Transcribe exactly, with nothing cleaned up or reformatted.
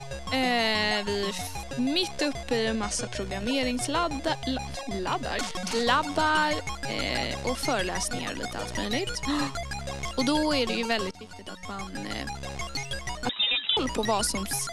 Eh, vi är mitt uppe i en massa programmeringsladdar, laddar, labbar eh, och föreläsningar och lite allt möjligt. Och då är det ju väldigt viktigt att man eh, har koll på vad som